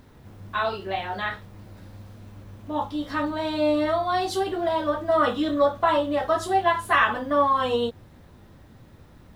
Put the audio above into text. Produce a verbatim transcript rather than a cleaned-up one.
เอาอีกแล้วนะบอกกี่ครั้งแล้วให้ช่วยดูแลรถหน่อยยืมรถไปเนี่ยก็ช่วยรักษามันหน่อย